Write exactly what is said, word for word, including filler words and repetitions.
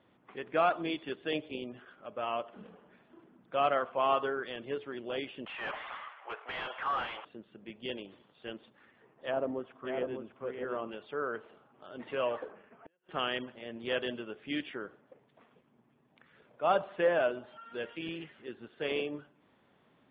It got me to thinking about God our Father and His relationships with mankind since the beginning, since Adam was created Adam was and put created. here on this earth until this time and yet into the future. God says that He is the same